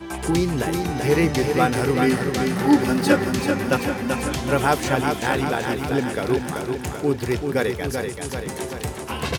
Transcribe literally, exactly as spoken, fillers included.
क्वीनलाई धेरै विद्वानहरूले कु भन्छ प्रभावशाली नारीवादी फिल्मका रूपमा उद्धृत गरेका छन्।